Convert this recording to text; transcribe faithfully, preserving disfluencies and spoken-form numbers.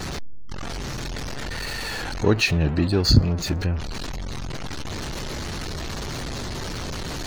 Очень обиделся на тебя.